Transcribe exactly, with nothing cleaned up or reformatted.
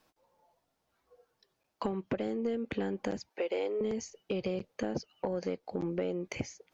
Comprenden plantas perennes, erectas o decumbentes.